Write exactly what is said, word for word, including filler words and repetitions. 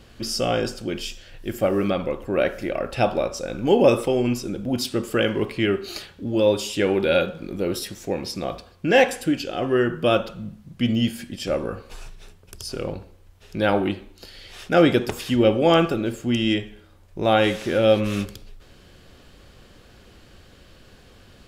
sized, which, if I remember correctly, are tablets and mobile phones in the Bootstrap framework here, will show that those two forms not next to each other, but beneath each other. So now we now we get the view I want, and if we like um,